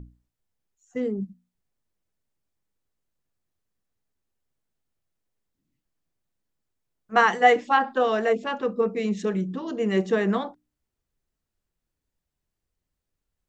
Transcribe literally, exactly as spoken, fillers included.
Sí, ma l'hai fatto, l'hai fatto proprio in solitudine, cioè non